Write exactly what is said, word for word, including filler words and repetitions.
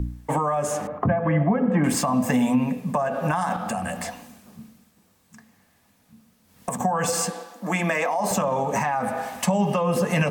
over us that we would do something but not done it. Of course, we may also have told those in